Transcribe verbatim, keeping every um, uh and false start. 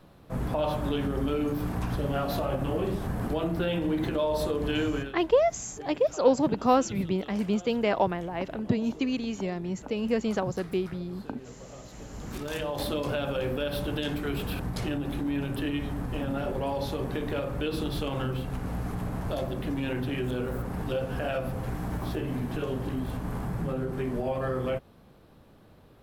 Possibly remove some outside noise. One thing we could also do is I guess I guess also because we've been I've been staying there all my life. I'm twenty-three this year. I've been staying here since I was a baby. They also have a vested interest in the community, and that would also pick up business owners of the community that are that have city utilities, whether it be water, electric.